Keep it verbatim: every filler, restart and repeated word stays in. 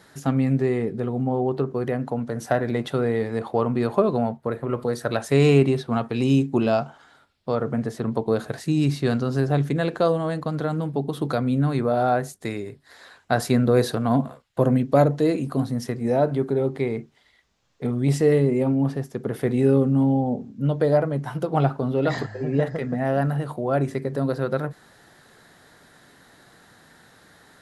también de, de algún modo u otro podrían compensar el hecho de, de jugar un videojuego, como por ejemplo puede ser las series, una película, o de repente hacer un poco de ejercicio. Entonces, al final cada uno va encontrando un poco su camino y va este, haciendo eso, ¿no? Por mi parte y con sinceridad, yo creo que hubiese, digamos, este, preferido no, no pegarme tanto con las consolas porque hay días que me da ganas de jugar y sé que tengo que hacer otras